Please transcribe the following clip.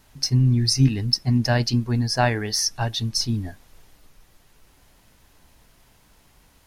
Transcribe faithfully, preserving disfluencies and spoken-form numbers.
Born in New Zealand and died in Buenos Aires, Argentina.